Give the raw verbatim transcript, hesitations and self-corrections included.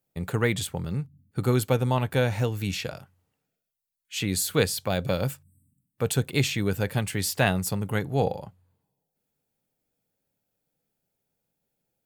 and courageous woman who goes by the moniker Helvetia. She's Swiss by birth, but took issue with her country's stance on the Great War.